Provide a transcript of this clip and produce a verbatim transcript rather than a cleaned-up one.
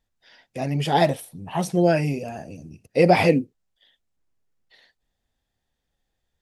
يعني مش عارف، حاسس ان هو ايه يعني، هيبقى حلو.